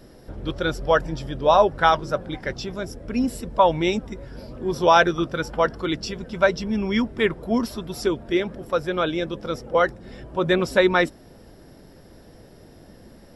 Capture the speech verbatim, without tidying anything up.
do transporte individual, carros aplicativos, mas principalmente o usuário do transporte coletivo, que vai diminuir o percurso do seu tempo fazendo a linha do transporte, podendo sair mais